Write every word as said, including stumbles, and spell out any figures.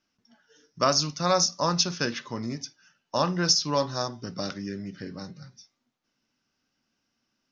و زودتر از آنچه فکر کنید آن رستوران هم به بقیه میپیوندد.